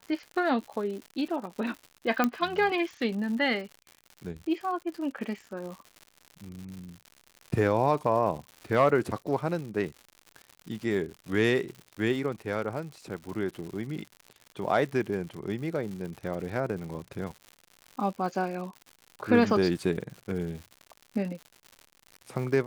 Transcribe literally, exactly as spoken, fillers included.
싶으면 거의 이러라고요. 약간 음. 편견일 수 있는데 네. 이상하게 좀 그랬어요. 음. 대화가 대화를 자꾸 하는데 이게 왜 왜 이런 대화를 하는지 잘 모르게 좀 의미 좀 아이들은 좀 의미가 있는 대화를 해야 되는 것 같아요. 아, 맞아요. 그래서 그런데 이제 네, 네네. 상대